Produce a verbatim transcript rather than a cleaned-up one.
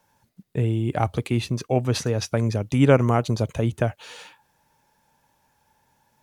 uh, applications. Obviously, as things are dearer, margins are tighter.